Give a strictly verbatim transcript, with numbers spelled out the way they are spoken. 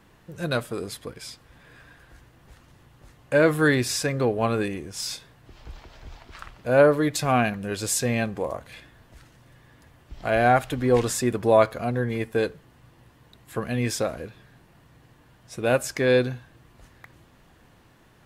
enough of this place. Every single one of these, every time there's a sand block, I have to be able to see the block underneath it from any side. So that's good.